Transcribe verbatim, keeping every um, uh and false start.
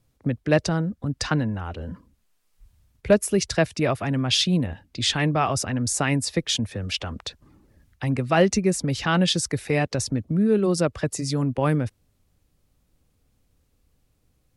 mit Blättern und Tannennadeln. Plötzlich trefft ihr auf eine Maschine, die scheinbar aus einem Science-Fiction-Film stammt. Ein gewaltiges mechanisches Gefährt, das mit müheloser Präzision Bäume